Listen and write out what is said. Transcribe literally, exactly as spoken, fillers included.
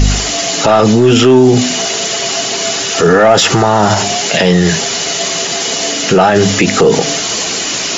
Kalguksu, rajma and lime pickle.